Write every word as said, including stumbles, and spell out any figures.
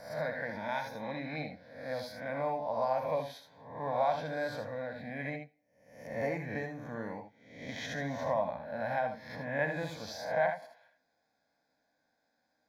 That's kind of crazy. And I asked them, what do you mean? You know, and I know a lot of folks who are watching this or who are in our community, they've been through extreme trauma, and I have tremendous respect